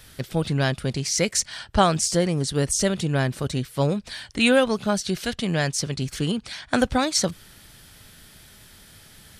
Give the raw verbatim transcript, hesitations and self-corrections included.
At fourteen rand twenty-six, pound sterling is worth seventeen rand forty-four, the euro will cost you fifteen rand seventy-three, and the price of